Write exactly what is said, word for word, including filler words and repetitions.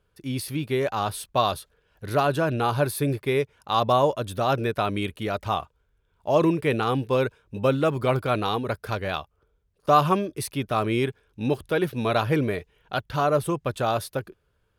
عیسوی کے آس پاس راجہ ناہر سنگھ کے آباء و اجداد نے تعمیر کیا تھا اور ان کے نام پر بلب گڑھ کا نام رکھا گیا تاہم اس کی تعمیر مختلف مراحل میں اٹھارہ سو پنچاس تک